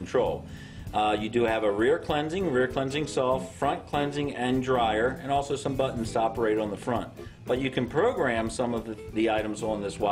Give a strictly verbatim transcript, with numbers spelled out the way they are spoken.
control. Uh, you do have a rear cleansing, rear cleansing solve, front cleansing and dryer, and also some buttons to operate on the front. But you can program some of the, the items on this